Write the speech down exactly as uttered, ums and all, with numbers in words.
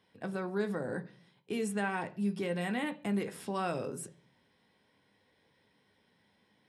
of the river is that you get in it and it flows.